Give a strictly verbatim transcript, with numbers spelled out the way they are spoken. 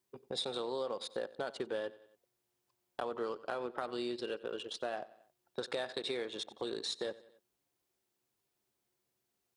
This one's a little stiff, not too bad. I would re I would probably use it if it was just that. This gasket here is just completely stiff.